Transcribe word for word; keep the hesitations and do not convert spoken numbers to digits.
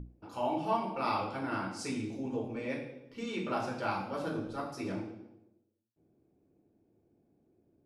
ของห้องเปล่าขนาด สี่คูณหก เมตรที่ปราศจากวัสดุซับเสียง